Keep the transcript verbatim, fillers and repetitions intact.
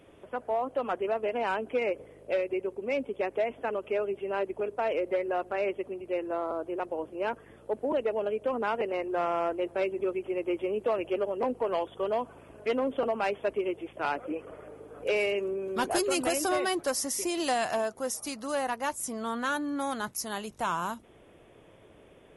passaporto, ma deve avere anche eh, dei documenti che attestano che è originario di quel pa- del paese, quindi del, della Bosnia, oppure devono ritornare nel, nel paese di origine dei genitori, che loro non conoscono e non sono mai stati registrati. E, ma quindi in questo momento, Cécile, eh, questi due ragazzi non hanno nazionalità?